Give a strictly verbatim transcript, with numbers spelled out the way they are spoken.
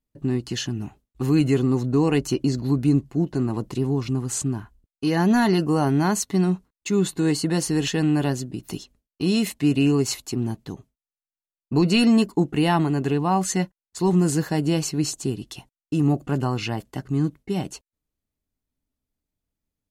тишину, выдернув Дороти из глубин путанного тревожного сна. И она легла на спину, чувствуя себя совершенно разбитой, и вперилась в темноту. Будильник упрямо надрывался, словно заходясь в истерике, и мог продолжать так минут пять,